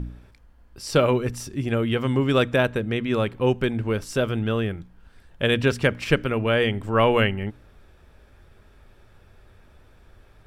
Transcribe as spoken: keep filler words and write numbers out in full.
So it's, you know, you have a movie like that that maybe like opened with seven million and it just kept chipping away and growing. And